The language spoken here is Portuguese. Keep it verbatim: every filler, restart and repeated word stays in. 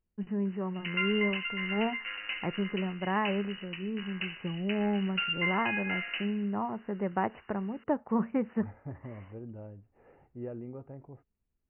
de um idioma neutro, né? A gente lembrar ele de origem do idioma, de lá do latim, nossa, debate para muita coisa. É verdade. E a língua está em